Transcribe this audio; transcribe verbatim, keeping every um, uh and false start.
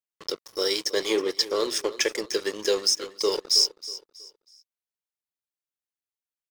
the plate when he returned from checking the windows and doors.